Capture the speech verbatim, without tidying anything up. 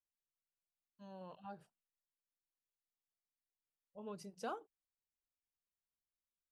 어, 아, 어머, 진짜?